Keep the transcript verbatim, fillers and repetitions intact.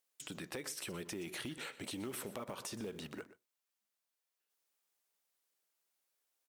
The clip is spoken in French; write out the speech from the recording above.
des textes qui ont été écrits, mais qui ne font pas partie de la Bible.